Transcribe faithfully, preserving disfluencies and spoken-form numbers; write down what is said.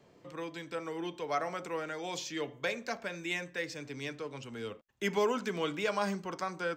Producto Interno Bruto, barómetro de negocio, ventas pendientes y sentimiento del consumidor. Y por último, el día más importante de